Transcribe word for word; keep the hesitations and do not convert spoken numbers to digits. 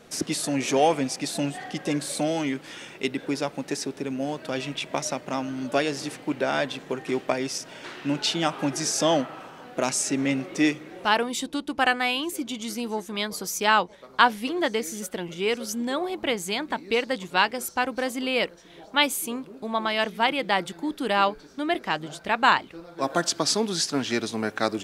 Que são jovens, que, são, que têm sonho, e depois aconteceu o terremoto, a gente passa por várias dificuldades, porque o país não tinha condição para se manter. Para o Instituto Paranaense de Desenvolvimento Social, a vinda desses estrangeiros não representa a perda de vagas para o brasileiro, mas sim uma maior variedade cultural no mercado de trabalho. A participação dos estrangeiros no mercado